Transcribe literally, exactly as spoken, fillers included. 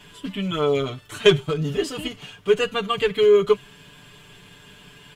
C'est une euh, très bonne idée, Sophie. Peut-être maintenant quelques...